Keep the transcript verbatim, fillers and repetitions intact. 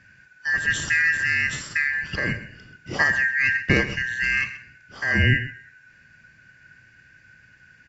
As you see this thing hasn't really back his in. How?